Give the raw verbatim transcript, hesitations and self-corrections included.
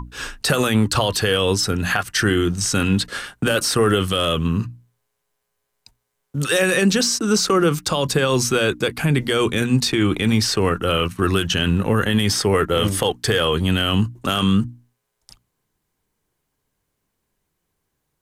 telling tall tales and half-truths and that sort of, um, and, and just the sort of tall tales that, that kind of go into any sort of religion or any sort of mm. folk tale, you know. Um,